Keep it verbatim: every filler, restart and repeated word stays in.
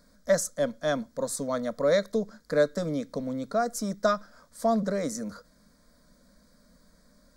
ес ем ем – просування проєкту, креативні комунікації та фандрейзинг.